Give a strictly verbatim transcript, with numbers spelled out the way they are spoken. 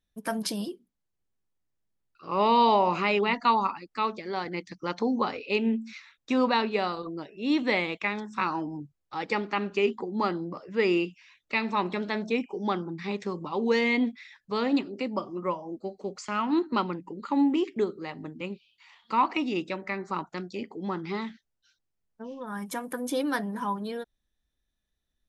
tâm trí. Ồ, hay quá, câu hỏi câu trả lời này thật là thú vị. Em chưa bao giờ nghĩ về căn phòng ở trong tâm trí của mình, bởi vì căn phòng trong tâm trí của mình mình hay thường bỏ quên với những cái bận rộn của cuộc sống, mà mình cũng không biết được là mình đang có cái gì trong căn phòng tâm trí của mình ha. Đúng rồi, trong tâm trí mình hầu như